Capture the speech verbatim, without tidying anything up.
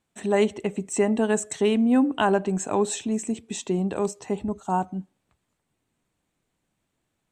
Vielleicht effizienteres Gremium, allerdings ausschließlich bestehend aus Technokraten.